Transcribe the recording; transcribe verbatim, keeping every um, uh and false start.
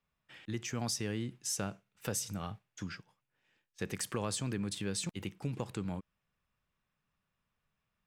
Les tueurs en série, ça fascinera toujours. Cette exploration des motivations et des comportements